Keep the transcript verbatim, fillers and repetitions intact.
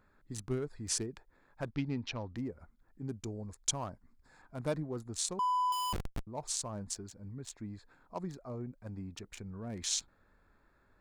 His birth, he said, had been in Chaldea in the dawn of time, and that he was the soul of lost sciences and mysteries of his own and the Egyptian race.